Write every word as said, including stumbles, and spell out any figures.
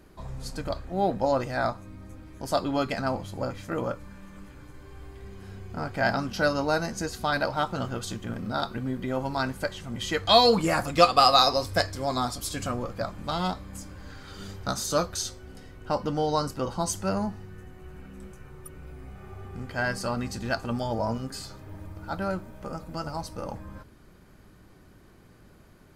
Still got... Whoa, bloody hell. Looks like we were getting our way through it. Okay, on the trail of the Lennoxes, find out what happened. I'll still doing that. Remove the overmind infection from your ship. Oh, yeah, I forgot about that. That was effective one night. I'm still trying to work out that. That sucks. Help the Morlongs build a hospital. Okay, so I need to do that for the Morlongs. How do I build a hospital?